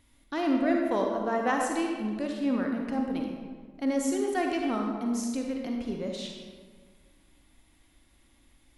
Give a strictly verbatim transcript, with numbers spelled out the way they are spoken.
I am brimful of vivacity and good humor and company, and as soon as I get home am stupid and peevish.